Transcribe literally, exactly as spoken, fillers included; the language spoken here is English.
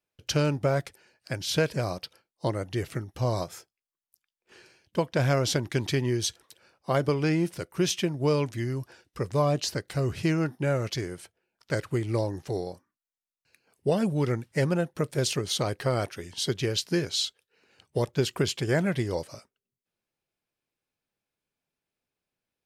turned back and set out on a different path. Doctor Harrison continues, I believe the Christian worldview provides the coherent narrative that we long for. Why would an eminent professor of psychiatry suggest this? What does Christianity offer?